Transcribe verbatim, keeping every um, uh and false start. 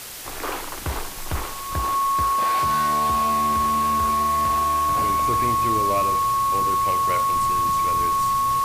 I'm flipping through a lot of older punk references, whether it's